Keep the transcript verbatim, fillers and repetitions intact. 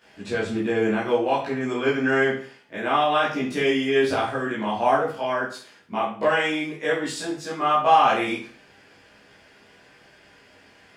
He tells me to, and I go walking in the living room, and all I can tell you is I heard in my heart of hearts, my brain, every sense in my body,